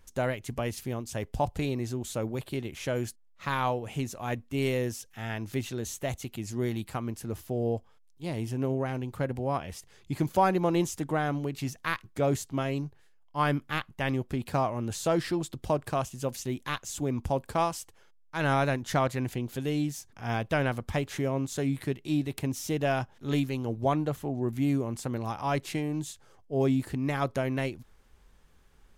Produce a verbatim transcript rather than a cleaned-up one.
It's directed by his fiancée Poppy and is also wicked. It shows how his ideas and visual aesthetic is really coming to the fore. Yeah, he's an all-round incredible artist. You can find him on Instagram, which is at Ghostmain. I'm at Daniel P. Carter on the socials. The podcast is obviously at Swim Podcast. I know I don't charge anything for these. I uh, don't have a Patreon, so you could either consider leaving a wonderful review on something like iTunes, or you can now donate